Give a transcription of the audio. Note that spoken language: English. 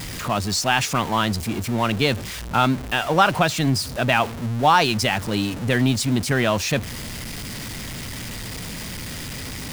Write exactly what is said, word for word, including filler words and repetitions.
causes slash front lines if you, if you want to give. Um, a lot of questions about why exactly there needs to be material shipped